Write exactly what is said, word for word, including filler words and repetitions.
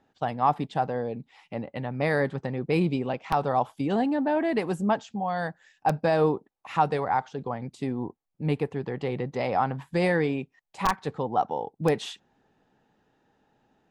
playing off each other and in, in a marriage with a new baby, like how they're all feeling about it. It was much more about how they were actually going to make it through their day to day on a very tactical level, which